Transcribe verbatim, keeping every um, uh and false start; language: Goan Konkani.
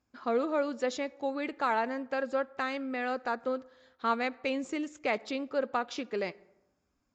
हळू हळू जशें कोवीड काळा नंतर जो टायम मेळ्ळो तातूंत हांवें पेन्सील स्केचींग करपाक शिकलें.